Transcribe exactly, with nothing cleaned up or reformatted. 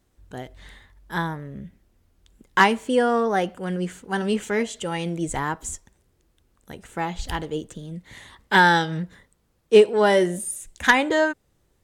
But um, I feel like when we when we first joined these apps, like fresh out of eighteen, um, it was kind of